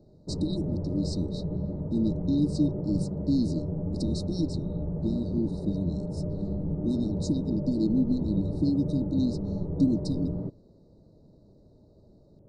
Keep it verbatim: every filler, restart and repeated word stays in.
Start with the research, and the answer is easy. It's our sponsor, Yahoo Finance. Right now, I'm tracking the daily movement of my favorite companies, doing technical